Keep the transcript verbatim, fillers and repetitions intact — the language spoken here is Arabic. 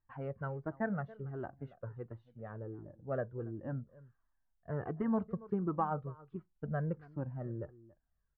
حياتنا. وذكرنا شيء هلأ بيشبه هذا الشيء على الولد والأم، آه، قد ايه مرتبطين ببعض، وكيف بدنا نكسر هال